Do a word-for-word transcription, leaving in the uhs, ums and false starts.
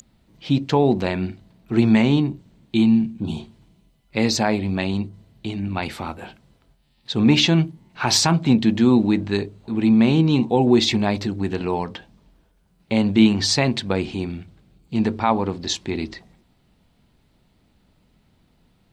He told them, "Remain in me, as I remain in my Father." So mission has something to do with the remaining always united with the Lord and being sent by Him in the power of the Spirit.